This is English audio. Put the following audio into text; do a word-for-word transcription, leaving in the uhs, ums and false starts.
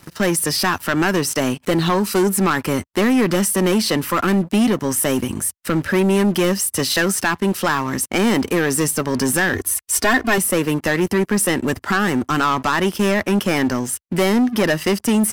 place to shop for Mother's Day than Whole Foods Market. They're your destination for unbeatable savings, from premium gifts to show-stopping flowers and irresistible desserts. Start by saving thirty-three percent with Prime on all body care and candles. Then get a fifteen